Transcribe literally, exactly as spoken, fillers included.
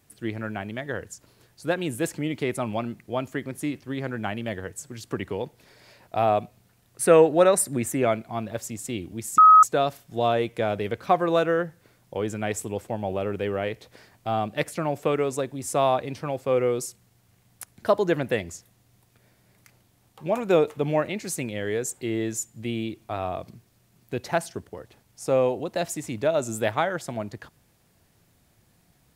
three hundred ninety megahertz. So that means this communicates on one, one frequency, three hundred ninety megahertz, which is pretty cool. Um, so what else we see on, on the F C C? We see stuff like uh, they have a cover letter, always a nice little formal letter they write. Um, external photos like we saw, internal photos, a couple different things. One of the, the more interesting areas is the, um, the test report. So what the F C C does is they hire someone to come